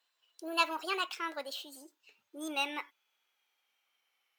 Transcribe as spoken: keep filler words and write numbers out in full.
Nous n'avons rien à craindre des fusils, ni même